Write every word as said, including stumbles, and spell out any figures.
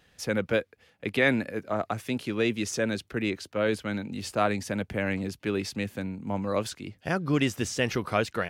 centre. But again, I think you leave your centres pretty exposed when your starting centre pairing is Billy Smith and Momirovski. How good is the Central Coast ground?